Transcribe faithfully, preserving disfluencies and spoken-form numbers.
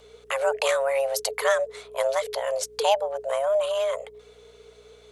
I wrote down where he was to come and left it on his table with my own hand.